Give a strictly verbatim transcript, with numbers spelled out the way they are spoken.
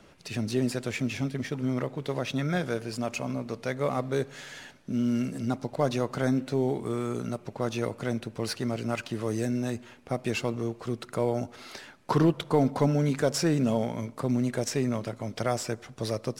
w tysiąc dziewięćset osiemdziesiątym siódmym roku to właśnie Mewę wyznaczono do tego, aby na pokładzie okrętu, na pokładzie okrętu Polskiej Marynarki Wojennej papież odbył krótką, krótką komunikacyjną, komunikacyjną taką trasę po Zatoce